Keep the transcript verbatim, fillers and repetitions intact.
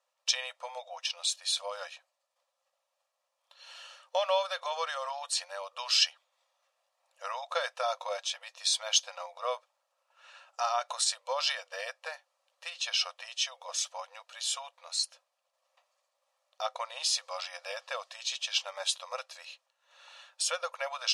čini po mogućnosti svojoj. On ovdje govori o ruci, ne o duši. Ruka je ta koja će biti smeštena u grob, a ako si Božje dete, ti ćeš otići u Gospodnju prisutnost. Ako nisi Božje dete, otići ćeš na mesto mrtvih, sve dok ne budeš